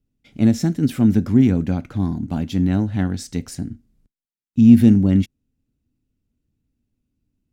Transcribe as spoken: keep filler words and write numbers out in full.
In a sentence from the grio dot com by Janelle Harris Dixon, even when